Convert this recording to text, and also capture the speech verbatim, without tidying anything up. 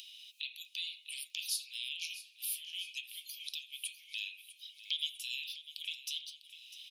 L'épopée du personnage fut l'une des plus grandes aventures humaines, militaires, politiques